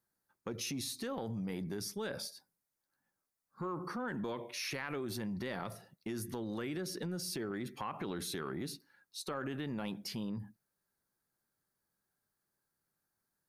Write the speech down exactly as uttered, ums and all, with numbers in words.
but she still made this list. Her current book, Shadows in Death, is the latest in the series, popular series, started in nineteen